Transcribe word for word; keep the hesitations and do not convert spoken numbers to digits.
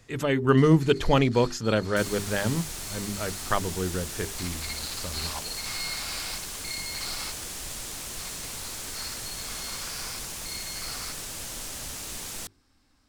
If I remove the twenty books that I've read with them, I'm, I've probably read fifty-some novels.